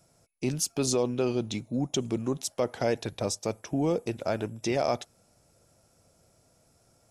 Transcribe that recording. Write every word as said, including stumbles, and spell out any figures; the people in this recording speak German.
Insbesondere die gute Benutzbarkeit der Tastatur in einem derart